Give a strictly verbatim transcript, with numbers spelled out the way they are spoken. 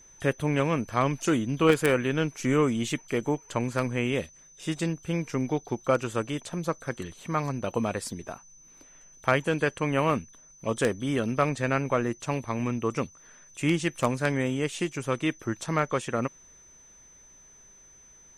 대통령은 다음 주 인도에서 열리는 주요 이십 개국 정상회의에 시진핑 중국 국가주석이 참석하길 희망한다고 말했습니다. 바이든 대통령은 어제 미 연방재난관리청 방문 도중 지 이십 정상회의에 시 주석이 불참할 것이라는